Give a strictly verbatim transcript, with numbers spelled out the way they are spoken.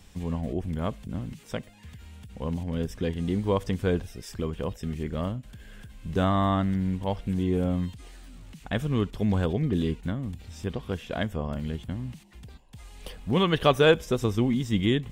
Irgendwo noch einen Ofen gehabt, ne? Zack. Oder machen wir jetzt gleich in dem Crafting-Feld, das ist glaube ich auch ziemlich egal. Dann brauchten wir einfach nur drum herum gelegt, ne? Das ist ja doch recht einfach eigentlich, ne? Wundert mich gerade selbst, dass das so easy geht.